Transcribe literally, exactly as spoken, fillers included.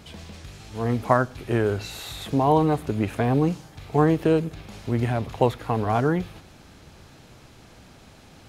Marine Park is small enough to be family oriented. We have a close camaraderie.